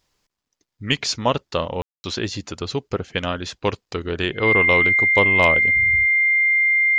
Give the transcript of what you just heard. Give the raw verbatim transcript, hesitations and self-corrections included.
Miks Marta otsustas esitada superfinaalis Portugali eurolauliku ballaadi?